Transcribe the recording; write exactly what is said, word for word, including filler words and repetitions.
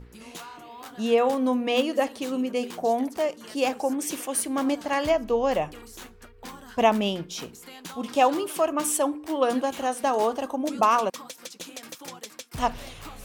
E eu, no meio daquilo, me dei conta que é como se fosse uma metralhadora para a mente, porque é uma informação pulando atrás da outra como bala. Tá?